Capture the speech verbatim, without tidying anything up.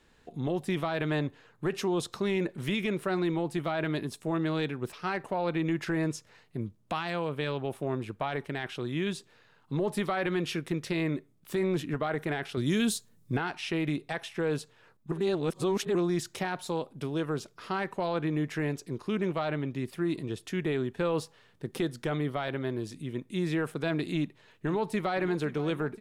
Multivitamin. Ritual's clean, vegan-friendly multivitamin is formulated with high-quality nutrients in bioavailable forms your body can actually use. A multivitamin should contain things your body can actually use, not shady extras. Release capsule delivers high-quality nutrients, including vitamin D three, in just two daily pills. The kids' gummy vitamin is even easier for them to eat. Your multivitamins are delivered